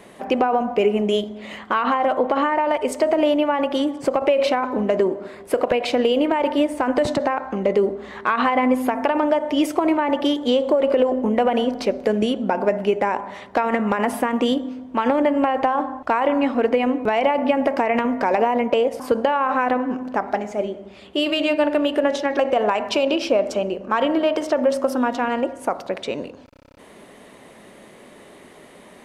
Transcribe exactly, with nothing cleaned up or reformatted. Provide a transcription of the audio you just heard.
భక్తిభావం పెరిగింది. ఆహార ఉపహారాల ఇష్టత లేని వానికి సుఖపేక్ష ఉండదు. సుఖపేక్ష లేని వారికి సంతుష్టత ఉండదు. ఆహారాన్ని సక్రమంగా తీసుకొని వానికి ఏ కోరికలు ఉండవని చెప్తుంది భగవద్గీత. కావున మనశ్శాంతి, మనోనిర్మలత, కారుణ్య హృదయం, వైరాగ్యాంతకరణం కలగాలంటే శుద్ధ ఆహారం తప్పనిసరి. ఈ వీడియో కనుక మీకు నచ్చినట్లయితే లైక్ చేయండి, షేర్ చేయండి. మరిన్ని లేటెస్ట్ అప్డేట్స్ కోసం మా ఛానల్ని సబ్స్క్రైబ్ చేయండి.